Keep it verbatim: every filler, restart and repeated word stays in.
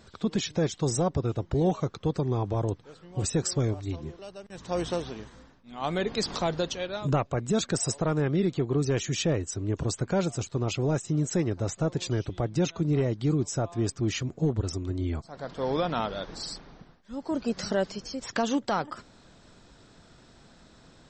Кто-то считает, что Запад — это плохо, кто-то наоборот. У всех свое мнение. Да, поддержка со стороны Америки в Грузии ощущается. Мне просто кажется, что наши власти не ценят достаточно эту поддержку, не реагируют соответствующим образом на нее. Скажу так.